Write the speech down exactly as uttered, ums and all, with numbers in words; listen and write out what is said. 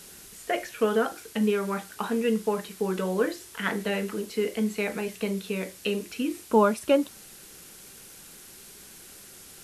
six products and they are worth one hundred and forty-four dollars. And now I'm going to insert my skincare empties. For skin